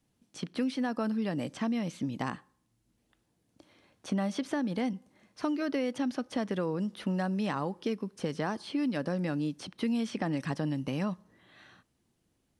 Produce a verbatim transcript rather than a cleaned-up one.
집중신학원 훈련에 참여했습니다. 지난 십삼 일엔 선교대회 참석차 들어온 중남미 아홉 개국 제자 오십팔 명이 집중의 시간을 가졌는데요.